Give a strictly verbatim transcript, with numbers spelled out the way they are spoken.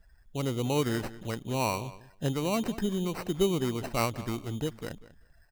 One of the motors went wrong, and the longitudinal stability was found to be indifferent.